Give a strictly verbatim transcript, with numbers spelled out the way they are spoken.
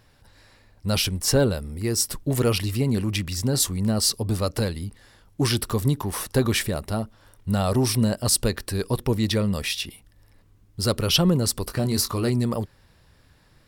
Naszym celem jest uwrażliwienie ludzi biznesu i nas, obywateli, użytkowników tego świata, na różne aspekty odpowiedzialności. Zapraszamy na spotkanie z kolejnym autorem.